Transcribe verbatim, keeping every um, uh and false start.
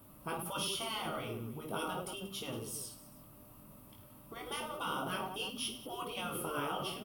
and for sharing with other teachers. Remember that each audio file should